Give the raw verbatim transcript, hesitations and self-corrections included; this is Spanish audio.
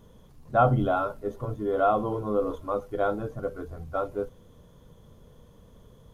Dávila es considerado uno de los más grandes representantes